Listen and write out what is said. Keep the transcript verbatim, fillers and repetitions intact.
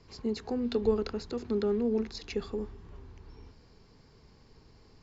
снять комнату город ростов на дону улица чехова